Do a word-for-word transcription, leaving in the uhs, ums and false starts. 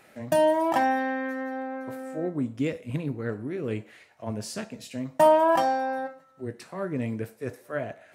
Okay? Before we get anywhere really on the second string, we're targeting the fifth fret.